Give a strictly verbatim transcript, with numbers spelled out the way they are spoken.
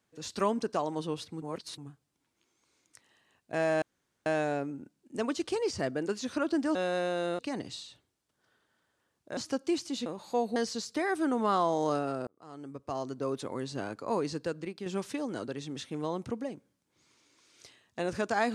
Dan stroomt het allemaal zoals het moet worden. Uh, uh, dan moet je kennis hebben. Dat is een grotendeel uh, kennis. Uh, statistisch, goh, mensen sterven normaal uh, aan een bepaalde doodsoorzaak. Oh, is het dat drie keer zoveel? Nou, daar is er misschien wel een probleem. En het gaat eigenlijk